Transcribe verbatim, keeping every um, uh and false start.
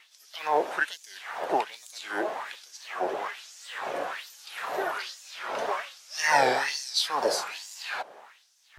あの振り返ってこうどんな感じでそうですね。